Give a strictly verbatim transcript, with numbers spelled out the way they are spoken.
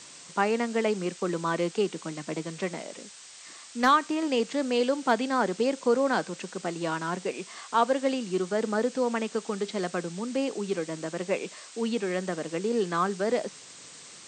பயணங்களை மேற்கொள்ளுமாறு கேட்டுக் கொள்ளப்படுகின்றனர். நாட்டில் நேற்று மேலும் பதினாறு பேர் கொரோனா தொற்றுக்கு பலியானார்கள். அவர்களில் இருவர் மருத்துவமனைக்கு கொண்டு செல்லப்படும் முன்பே உயிரிழந்தவர்கள். உயிரிழந்தவர்களில் நால்வர்